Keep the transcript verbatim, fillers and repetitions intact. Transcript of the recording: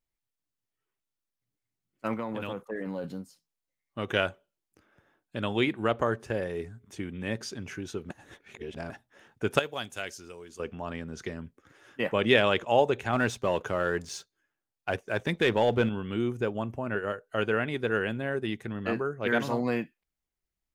I'm going with Arthurian Legends. Okay. An elite repartee to Nick's intrusive. The type line text is always like money in this game. Yeah. But yeah, like all the counterspell cards, I, I think they've all been removed at one point. Or are, are there any that are in there that you can remember? Like, there's I don't only